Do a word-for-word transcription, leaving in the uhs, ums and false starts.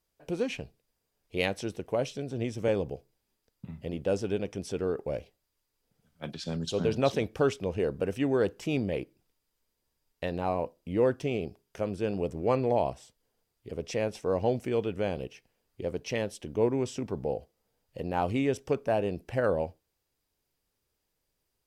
position. He answers the questions and he's available. Mm. And he does it in a considerate way. Had the same experience. So there's nothing personal here. But if you were a teammate and now your team comes in with one loss, you have a chance for a home field advantage. You have a chance to go to a Super Bowl. And now he has put that in peril.